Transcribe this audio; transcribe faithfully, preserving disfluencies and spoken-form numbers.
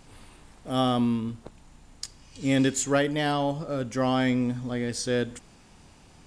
Um, and it's right now uh, drawing, like I said,